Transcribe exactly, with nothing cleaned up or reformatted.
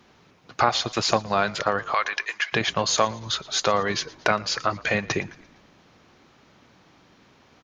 The paths of the songlines are recorded in traditional songs, stories, dance and painting.